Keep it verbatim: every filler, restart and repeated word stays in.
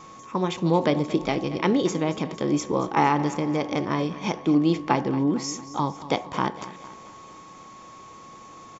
how much more benefit that I get I mean it's a very capitalist world I understand that and I had to live by the rules of that part